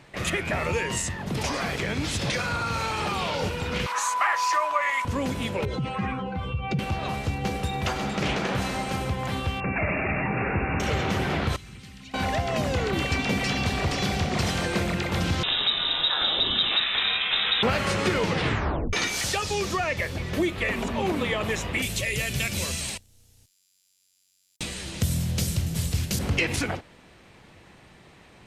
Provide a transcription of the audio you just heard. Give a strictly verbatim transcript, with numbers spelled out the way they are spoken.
Kick out of this! Dragons, go! Smash your way through evil! Let's do it! Double Dragon! Weekends only on this B K N network! It's an...